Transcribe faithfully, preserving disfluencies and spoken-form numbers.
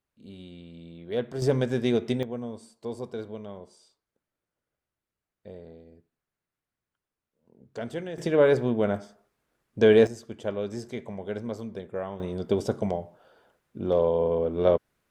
Y él precisamente, te digo, tiene buenos, dos o tres buenos eh, canciones, tiene varias muy buenas. Deberías escucharlo. Dices que como que eres más underground y no te gusta como lo, lo